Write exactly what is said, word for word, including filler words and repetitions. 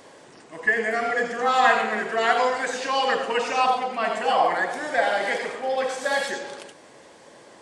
Okay, then I'm going to drive. I'm going to drive over the shoulder, push off with my toe. When I do that, I get the full extension.